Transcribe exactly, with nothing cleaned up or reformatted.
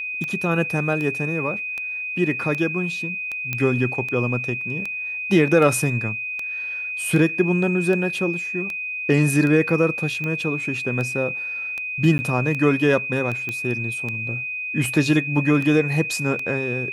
İki tane temel yeteneği var. Biri Kage Bunshin, gölge kopyalama tekniği. Diğeri de Rasengan. Sürekli bunların üzerine çalışıyor. En zirveye kadar taşımaya çalışıyor işte. Mesela bin tane gölge yapmaya başlıyor serinin sonunda. Üstecilik bu gölgelerin hepsini